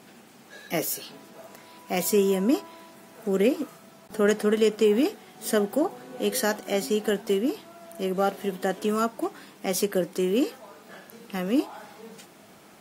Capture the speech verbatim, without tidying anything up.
ऐसे ऐसे ही हमें पूरे थोड़े थोड़े लेते हुए सबको एक साथ ऐसे ही करते हुए, एक बार फिर बताती हूँ आपको, ऐसे करते हुए हमें